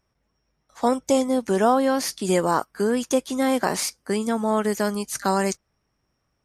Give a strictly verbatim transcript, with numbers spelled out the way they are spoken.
フォンテーヌブロー様式では、偶意的な絵が漆喰のモールドに使われている。